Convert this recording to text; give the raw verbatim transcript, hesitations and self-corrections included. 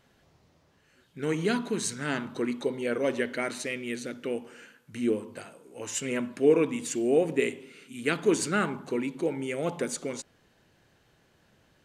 No iako znam koliko mi je rođak Arsenije za to bio da osnujem porodicu ovde, iako znam koliko mi je otac